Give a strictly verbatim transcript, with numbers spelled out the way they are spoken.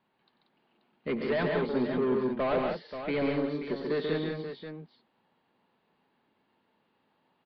Examples include thoughts, feelings, decisions,